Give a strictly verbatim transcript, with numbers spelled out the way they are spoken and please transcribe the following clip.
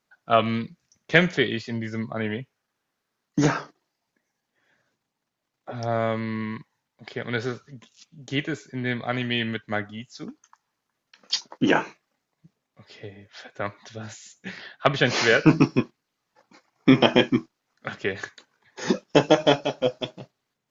Ähm, kämpfe ich in diesem Anime? Ja, Ähm, okay, und es ist, geht es in dem Anime mit Magie zu? ja. Okay, verdammt, was? Habe ich ein Schwert? Nein. Okay.